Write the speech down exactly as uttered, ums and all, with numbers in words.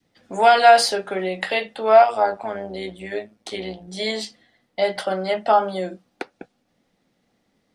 Voilà ce que les Crétois racontent des dieux qu'ils disent être nés parmi eux.